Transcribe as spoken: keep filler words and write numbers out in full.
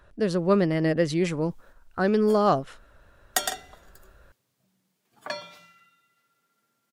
There's a woman in it as usual. I'm in love.